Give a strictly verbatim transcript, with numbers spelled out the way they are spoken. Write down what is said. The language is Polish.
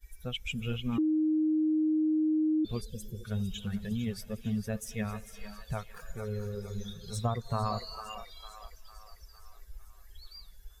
Straż Przybrzeżna Polski jest bezgraniczna i to nie jest organizacja tak e, zwarta